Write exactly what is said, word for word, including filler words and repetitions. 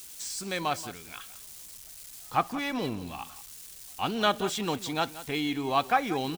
進めまするが、角右衛門はあんな年の違っている若い女